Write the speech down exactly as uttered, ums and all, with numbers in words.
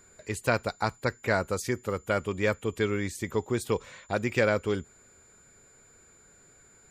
è stata attaccata, si è trattato di atto terroristico. Questo ha dichiarato il